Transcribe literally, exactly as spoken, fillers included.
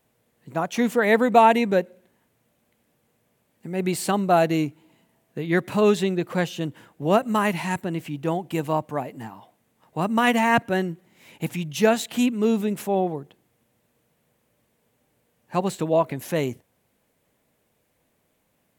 It's not true for everybody, but there may be somebody that you're posing the question, what might happen if you don't give up right now? What might happen if you just keep moving forward? Help us to walk in faith.